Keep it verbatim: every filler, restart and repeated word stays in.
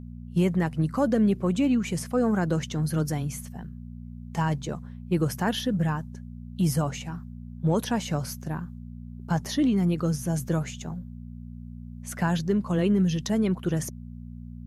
Jednak Nikodem nie podzielił się swoją radością z rodzeństwem. Tadzio, jego starszy brat i Zosia, młodsza siostra, patrzyli na niego z zazdrością. Z każdym kolejnym życzeniem, które